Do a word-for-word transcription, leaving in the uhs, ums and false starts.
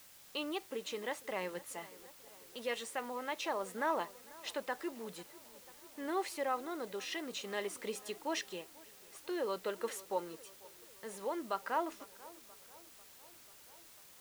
И нет причин расстраиваться. Я же с самого начала знала, что так и будет. Но все равно на душе начинали скрести кошки, стоило только вспомнить. Звон бокалов...